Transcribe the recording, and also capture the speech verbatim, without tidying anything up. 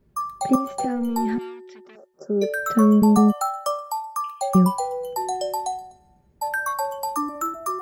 Please tell me how to get to Tangmyeong.